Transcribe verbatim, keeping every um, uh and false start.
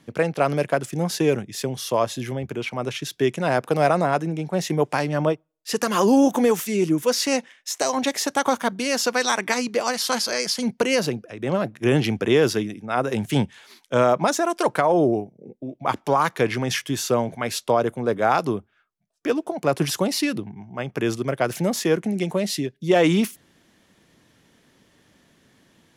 para entrar no mercado financeiro e ser um sócio de uma empresa chamada X P, que na época não era nada e ninguém conhecia. Meu pai e minha mãe: você tá maluco, meu filho? Você, você tá, onde é que você tá com a cabeça? Vai largar a I B M? Olha só essa, essa empresa. A I B M é uma grande empresa e nada, enfim. Uh, mas era trocar o, o, a placa de uma instituição com uma história, com um legado, pelo completo desconhecido. Uma empresa do mercado financeiro que ninguém conhecia. E aí